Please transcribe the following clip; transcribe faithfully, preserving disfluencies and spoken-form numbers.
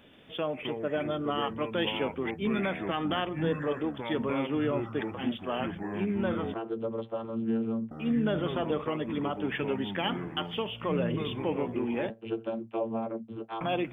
Są przedstawiane na proteście. Otóż inne standardy produkcji obowiązują w tych państwach, inne zasady dobrostanu zwierząt, inne zasady ochrony klimatu i środowiska, a co z kolei spowoduje, że ten towar z Ameryki